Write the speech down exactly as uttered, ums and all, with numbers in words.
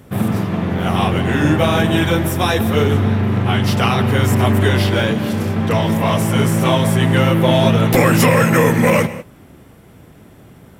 Wir haben über jeden Zweifel ein starkes Kampfgeschlecht. Doch was ist aus ihm geworden? Bei seinem Mann!